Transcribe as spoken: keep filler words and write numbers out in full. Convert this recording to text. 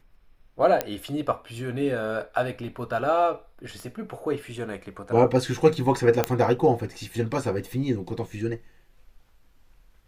Voilà, et il finit par fusionner euh, avec les Potala. Je sais plus pourquoi il fusionne avec les Ouais, Potala. parce que je crois qu'ils voient que ça va être la fin des haricots en fait. S'ils fusionnent pas, ça va être fini, donc autant fusionner.